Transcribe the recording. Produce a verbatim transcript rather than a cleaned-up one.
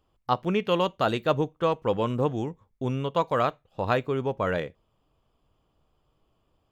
আপুনি তলত তালিকাভুক্ত প্ৰবন্ধবোৰ উন্নত কৰাত সহায় কৰিব পাৰে